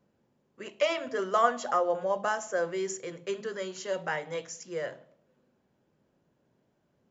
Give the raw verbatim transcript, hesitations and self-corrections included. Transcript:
We aim to launch our mobile service in Indonesia by next year.